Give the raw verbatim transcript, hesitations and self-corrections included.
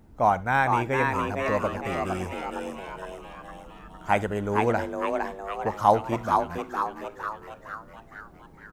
ก่อนหน้านี้ก็ยังเห็นทำตัวปกติดีใครจะไปรู้ล่ะพวกเขาคิดแบบนั้น